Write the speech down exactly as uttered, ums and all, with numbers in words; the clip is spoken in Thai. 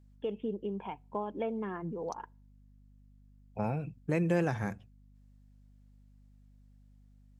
Genshin Impact ก็เล่นนานอยู่อ่ะอ๋อเล่นด้วยเหรอฮะ